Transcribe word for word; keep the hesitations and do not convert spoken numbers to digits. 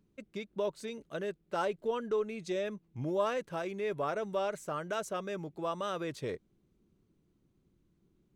Kickboxing અને તાઈ ક્વોન દોની જેમ મુઆય થાઈને વારંવાર સાન્ડા સામે મૂકવામાં આવે છે.